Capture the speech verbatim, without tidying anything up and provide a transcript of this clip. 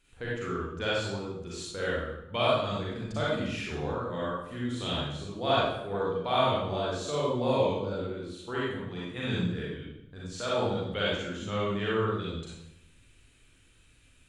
picture of desolate despair. But on the Kentucky shore are few signs of life, for the bottom lies so low that it is frequently inundated, and settlement ventures no nearer than